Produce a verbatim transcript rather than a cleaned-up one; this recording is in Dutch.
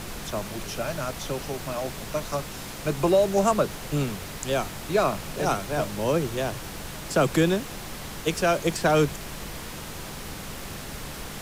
Het zou moeten zijn. Hij had zo volgens mij al contact gehad met Belal Mohammed. Hmm, ja. Ja, ja, ja, mooi. Ja. Het zou kunnen. Ik zou, ik zou het